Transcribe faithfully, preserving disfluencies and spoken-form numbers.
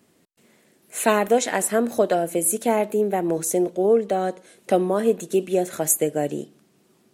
فرداش از هم خداحافظی کردیم و محسن قول داد تا ماه دیگه بیاد خواستگاری.